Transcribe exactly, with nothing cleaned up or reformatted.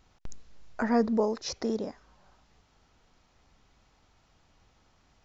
ред бол четыре